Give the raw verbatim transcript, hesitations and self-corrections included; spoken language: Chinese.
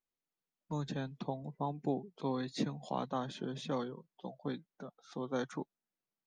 目前同方部作为清华大学校友总会的所在处。